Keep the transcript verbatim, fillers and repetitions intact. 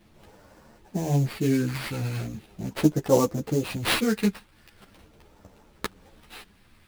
And here's uh, a typical application circuit.